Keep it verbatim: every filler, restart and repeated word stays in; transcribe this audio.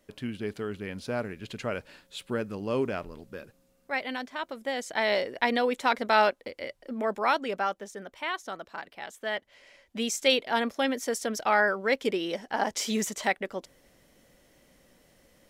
Tuesday, Thursday, and Saturday, just to try to spread the load out a little bit. Right. And on top of this, I, I know we've talked about uh, more broadly about this in the past on the podcast, that the state unemployment systems are rickety, uh, to use a technical term.